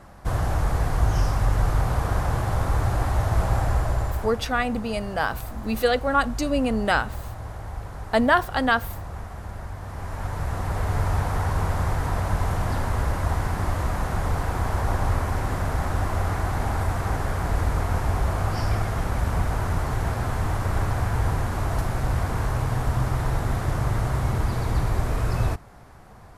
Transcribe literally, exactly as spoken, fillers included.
We're trying to be enough. We feel like we're not doing enough. Enough, enough.